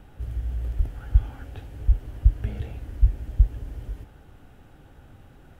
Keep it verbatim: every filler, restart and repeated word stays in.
My heart beating.